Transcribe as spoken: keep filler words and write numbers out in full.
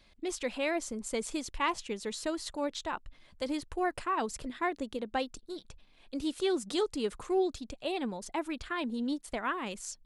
Mister Harrison says his pastures are so scorched up that his poor cows can hardly get a bite to eat, and he feels guilty of cruelty to animals every time he meets their eyes.